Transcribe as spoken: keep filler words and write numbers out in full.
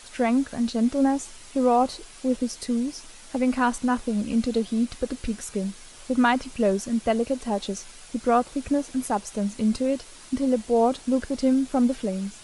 Strength and gentleness he wrought with his tools, having cast nothing into the heat but the pigskin. With mighty blows and delicate touches he brought thickness and substance into it until the board looked at him from the flames.